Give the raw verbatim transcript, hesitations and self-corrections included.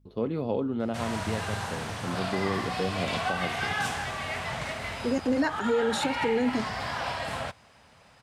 لي وهقول له ان انا هعمل بيها كارثه، يعني عشان برضه هو يبقى فاهم هيقطعها ازاي. يعني لا، هي مش شرط ان انت